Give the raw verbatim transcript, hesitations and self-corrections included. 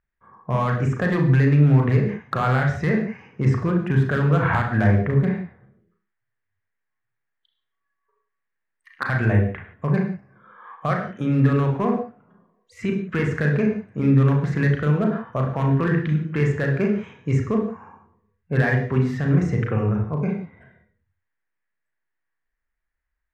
और इसका जो ब्लेंडिंग मोड है कलर से इसको चूज करूंगा hard light. Okay, hard light. Okay, और इन दोनों को शिफ्ट प्रेस करके इन दोनों को सिलेक्ट करूंगा और कंट्रोल टी प्रेस करके इसको राइट पोजीशन में सेट करूंगा। ओके,